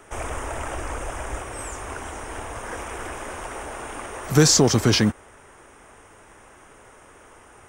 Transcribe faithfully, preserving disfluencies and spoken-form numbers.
This sort of fishing